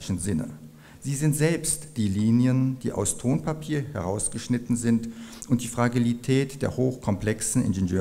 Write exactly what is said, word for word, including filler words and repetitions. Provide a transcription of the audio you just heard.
Sinne. Sie sind selbst die Linien, die aus Tonpapier herausgeschnitten sind und die Fragilität der hochkomplexen Ingenieurswissenschaften